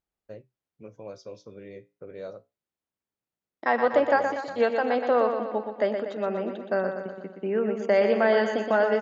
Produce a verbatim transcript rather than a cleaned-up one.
Tem uma informação sobre sobre ela? Ah, eu vou tentar assistir. Eu também tô com pouco tempo ultimamente pra assistir filme, série, mas, assim, quando às vezes